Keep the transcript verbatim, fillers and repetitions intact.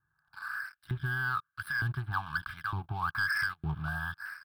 其实虽然之前我们提到过，这是我们